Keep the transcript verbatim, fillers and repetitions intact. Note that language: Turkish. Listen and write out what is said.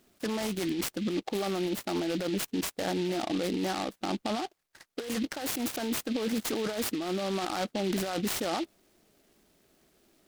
firmaya girdim, işte bunu kullanan insanlara danıştım, işte yani ne alayım ne alsam falan. Böyle birkaç insan işte böyle hiç uğraşma, normal iPhone güzel bir şey al.